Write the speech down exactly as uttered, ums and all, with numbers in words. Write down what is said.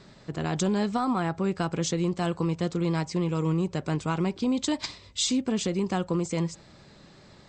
de la Geneva, mai apoi ca președinte al Comitetului Națiunilor Unite pentru Arme Chimice și președinte al Comisiei